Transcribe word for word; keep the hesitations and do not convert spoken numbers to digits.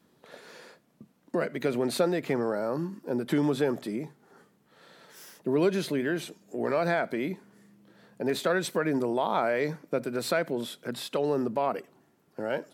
Right, because when Sunday came around and the tomb was empty, the religious leaders were not happy, and they started spreading the lie that the disciples had stolen the body. All right?